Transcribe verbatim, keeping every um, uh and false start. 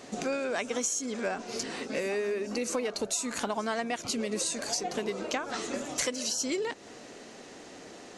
peu agressive. Euh, des fois il y a trop de sucre, alors on a l'amertume et le sucre c'est très délicat, très difficile.